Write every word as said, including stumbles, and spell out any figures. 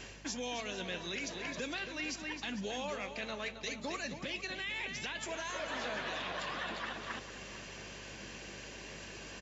There's war in the Middle East. The Middle East and war are kind of like, they go to bacon and eggs. That's what happens out there.